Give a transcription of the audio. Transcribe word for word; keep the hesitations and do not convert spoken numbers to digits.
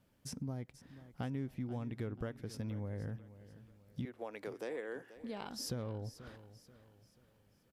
Like, I knew if you wanted to go to breakfast anywhere, you'd want to go there. Yeah. So,